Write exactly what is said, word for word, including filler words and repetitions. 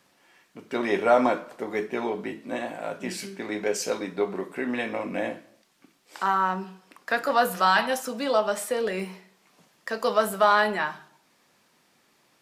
ramat, toga je telo biti, ne, a ti su tili veseli, dobro krmljeno, ne. A kakova zvanja su bila veseli? Kakova zvanja?